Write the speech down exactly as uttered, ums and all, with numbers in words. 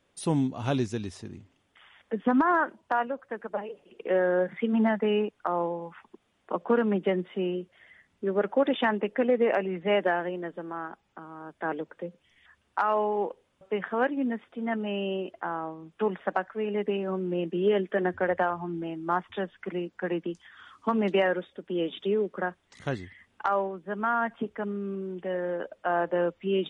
سم هلې ځلې سدي زما تعلق د کبای سیمینه دی او کورم ایجنسی یو ورکوټ شانت کله دی علي زید اغه نه زما تعلق دی او په خبر یونیورسيټي نه مې ټول سبق ویل دي او مې بي ال ته نه کړه دا هم مې ماسترز کړی دي هم مې بیا ورستو پی ایچ ډي وکړه. ها جی. او زما چې کوم د د پی ایچ